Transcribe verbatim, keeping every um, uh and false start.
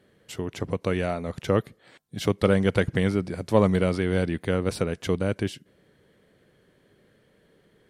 csapatai állnak csak, és ott a rengeteg pénzed, hát valamire azért verjük el, veszel egy csodát, és